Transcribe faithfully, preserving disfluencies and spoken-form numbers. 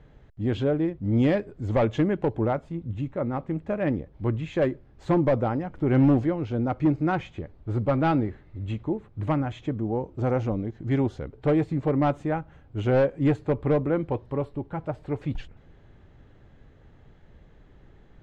jeżeli nie zwalczymy populacji dzika na tym terenie. Bo dzisiaj są badania, które mówią, że na piętnaście zbadanych dzików dwanaście było zarażonych wirusem. To jest informacja, że jest to problem po prostu katastroficzny.